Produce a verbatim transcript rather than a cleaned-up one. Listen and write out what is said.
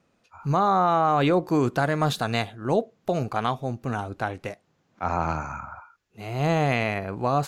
まあ、よく打たれましたね。ろっぽんかな、ホームラン打たれて。ああ。ねえ、ワー